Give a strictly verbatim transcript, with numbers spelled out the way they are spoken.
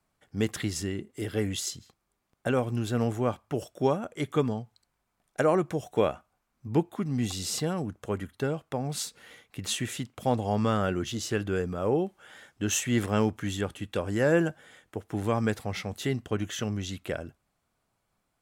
maîtrisée et réussie. Alors nous allons voir pourquoi et comment. Alors le pourquoi. Beaucoup de musiciens ou de producteurs pensent qu'il suffit de prendre en main un logiciel de M A O, de suivre un ou plusieurs tutoriels pour pouvoir mettre en chantier une production musicale.